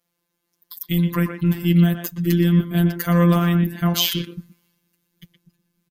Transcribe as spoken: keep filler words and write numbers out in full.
In Britain he met William and Caroline Herschel.